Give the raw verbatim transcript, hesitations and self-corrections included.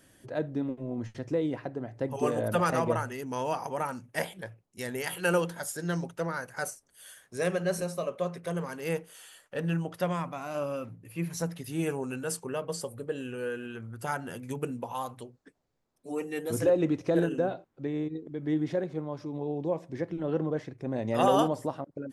تقدم ومش هتلاقي حد محتاج هو المجتمع ده عباره بحاجه. عن ايه؟ ما هو عباره عن احنا، يعني احنا لو اتحسنا المجتمع هيتحسن. زي ما الناس يا اسطى اللي بتقعد تتكلم عن ايه، ان المجتمع بقى فيه فساد كتير، وان الناس كلها باصه في جيب ال- ال- بتاع جيوب بعض، وان الناس اللي وتلاقي اللي بيتكلم بتشتغل. ده بي- بي- بيشارك في الموضوع بشكل غير مباشر كمان، اه يعني لو له اه مصلحه مثلا